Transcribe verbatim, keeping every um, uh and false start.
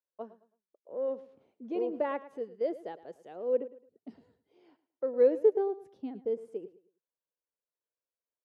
Oh, getting back to this episode, Roosevelt's campus safety